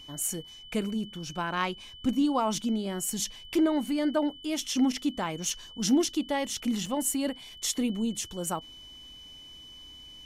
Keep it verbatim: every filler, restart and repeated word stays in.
Carlitos Barai pediu aos guineenses que não vendam estes mosquiteiros, os mosquiteiros que lhes vão ser distribuídos pelas autoridades.